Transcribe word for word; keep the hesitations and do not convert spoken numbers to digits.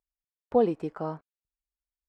Politika.